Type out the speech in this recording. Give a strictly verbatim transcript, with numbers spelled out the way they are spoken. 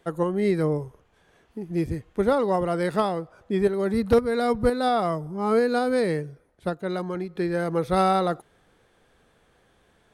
ha comido. Dice, pues algo habrá dejado. Dice el gordito, pelao, pelao, a ver, a ver. Saca la manito y de amasar la